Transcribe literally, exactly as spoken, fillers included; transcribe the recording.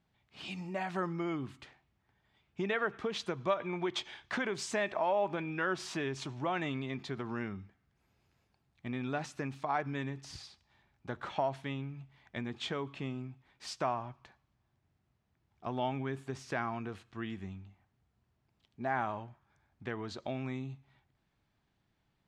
He never moved. He never pushed the button which could have sent all the nurses running into the room. And in less than five minutes, the coughing and the choking stopped, along with the sound of breathing. Now there was only